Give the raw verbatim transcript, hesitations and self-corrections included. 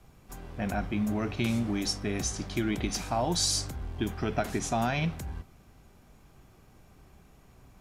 And I've been working with the securities house to product design.